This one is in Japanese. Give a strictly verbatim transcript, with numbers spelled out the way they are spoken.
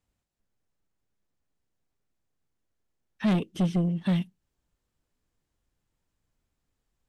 はい、ぜひ、はい。